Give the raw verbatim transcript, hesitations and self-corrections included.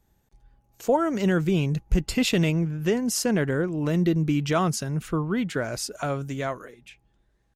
Forum intervened, petitioning then-Senator Lyndon B. Johnson for redress of the outrage.